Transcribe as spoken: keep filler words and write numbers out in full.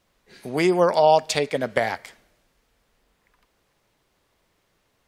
We were all taken aback.